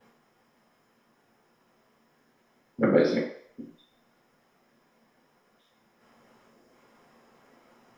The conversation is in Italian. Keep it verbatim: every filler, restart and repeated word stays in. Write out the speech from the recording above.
Vabbè, sì.